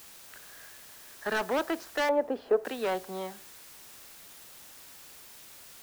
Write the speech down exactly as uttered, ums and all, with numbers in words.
Работать станет еще приятнее.